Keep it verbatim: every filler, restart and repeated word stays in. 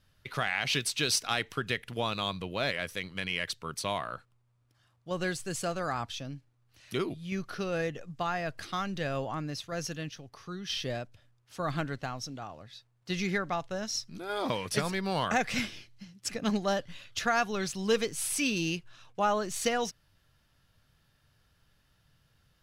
crash. It's just I predict one on the way. I think many experts are. Well, there's this other option. Ooh. You could buy a condo on this residential cruise ship for one hundred thousand dollars. Did you hear about this? No, tell it's, me more. Okay. It's going to let travelers live at sea while it sails